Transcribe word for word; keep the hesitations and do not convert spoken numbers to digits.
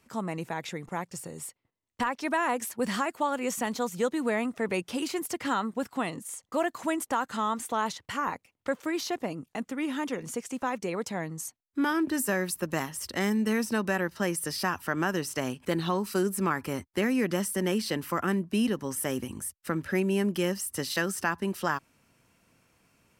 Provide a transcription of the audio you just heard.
ethical manufacturing practices. Pack your bags with high-quality essentials you'll be wearing for vacations to come with Quince. Go to quince.com slash pack for free shipping and three sixty-five day returns. Mom deserves the best, and there's no better place to shop for Mother's Day than Whole Foods Market. They're your destination for unbeatable savings, from premium gifts to show-stopping flowers.